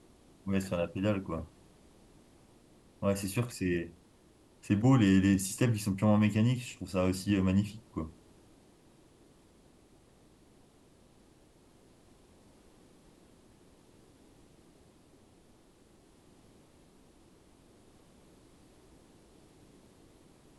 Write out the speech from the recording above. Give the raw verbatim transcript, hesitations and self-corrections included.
Ouais, sur la pédale, quoi. Ouais, c'est sûr que c'est c'est beau, les, les systèmes qui sont purement mécaniques, je trouve ça aussi euh, magnifique, quoi.